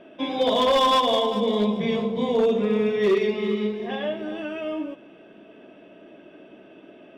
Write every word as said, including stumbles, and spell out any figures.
الله بضر